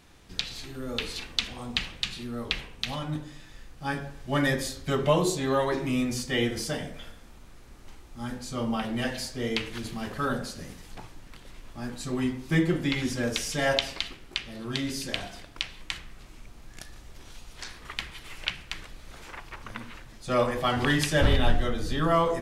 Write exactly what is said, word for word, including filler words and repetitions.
Zeros, one, zero, one. Right? When it's they're both zero, it means stay the same. Right? So my next state is my current state. Right? So we think of these as set and reset. So if I'm resetting, I go to zero.